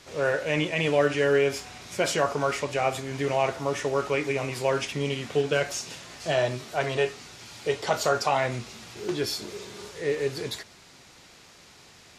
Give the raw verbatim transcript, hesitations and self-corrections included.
or any, any large areas, especially our commercial jobs. We've been doing a lot of commercial work lately on these large community pool decks. And I mean, it, it cuts our time. Just, it, it's, it's